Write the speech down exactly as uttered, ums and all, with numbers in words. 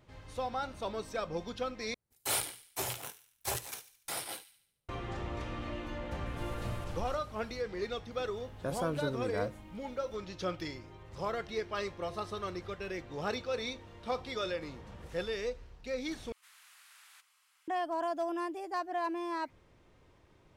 समान समस्या भोगुछंती घर खंडिए मिली नथिबारु भंगा घरे मुंड गुंजिछंती। घरटीए पाई प्रशासन निकटरे गुहारी करी थकी गलेनी हेले केही घर दौना आमे